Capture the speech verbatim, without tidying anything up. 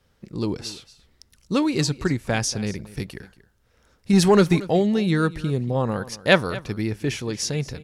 Louis. Louis is a pretty fascinating figure. He is one of the only European monarchs ever to be officially sainted.